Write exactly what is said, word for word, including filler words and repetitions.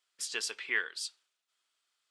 disappears.